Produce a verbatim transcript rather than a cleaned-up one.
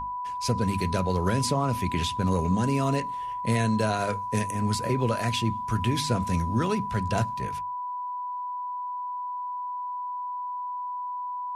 something he could double the rents on if he could just spend a little money on it, and uh, and was able to actually produce something really productive.